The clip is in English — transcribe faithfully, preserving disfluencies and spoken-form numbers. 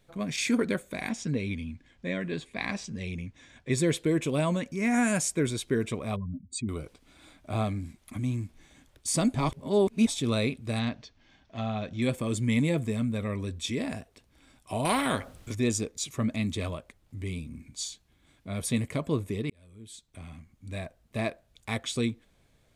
Come on, sure, they're fascinating. They are just fascinating. Is there a spiritual element? Yes, there's a spiritual element to it. Um, I mean, some people postulate that uh, U F Os, many of them that are legit, are visits from angelic beings. Uh, I've seen a couple of videos uh, that that actually